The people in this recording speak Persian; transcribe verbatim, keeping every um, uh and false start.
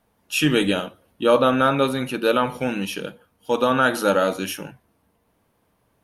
چی بگم؟ یادم نندازین که دلم خون میشه. خدا نگذره ازشون.